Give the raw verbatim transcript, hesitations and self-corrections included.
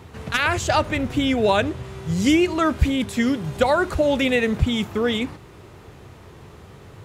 Ash up in P one, Yeetler P two, Dark holding it in P three.